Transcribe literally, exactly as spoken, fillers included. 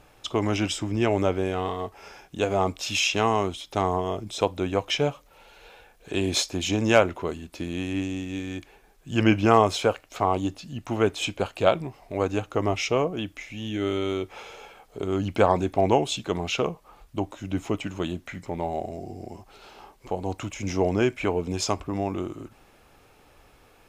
Parce que moi j'ai le souvenir, on avait un, il y avait un petit chien, euh, c'était un- une sorte de Yorkshire, et c'était génial, quoi. Il était, il aimait bien se faire, enfin, il, était- il pouvait être super calme, on va dire comme un chat, et puis euh, euh, hyper indépendant aussi comme un chat. Donc des fois tu le voyais plus pendant pendant toute une journée, puis il revenait simplement le